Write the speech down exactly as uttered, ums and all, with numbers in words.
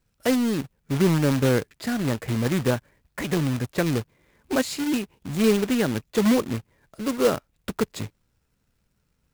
ꯑꯩ room number ꯆꯥꯝꯃ ꯌꯥꯡꯈꯩ ꯃꯔꯤꯗ ꯀꯩꯗꯧꯅꯨꯡꯗ ꯆꯪꯂꯣꯏ꯫ ꯃꯁꯤ ꯌꯦꯡꯕꯗ ꯌꯥꯝꯅ ꯆꯃꯣꯠꯅꯩ ꯑꯗꯨꯒ ꯇꯨꯀꯠꯆꯩ꯫